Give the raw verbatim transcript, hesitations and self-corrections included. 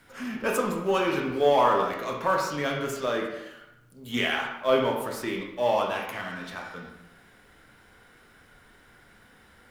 That sounds wild and war, like. Uh, personally, I'm just like, yeah, I'm up for seeing all that carnage happen.